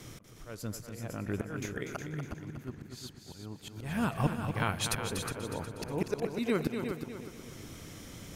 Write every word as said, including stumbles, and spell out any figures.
the presents they had under their tree. Yeah, oh my gosh, totally.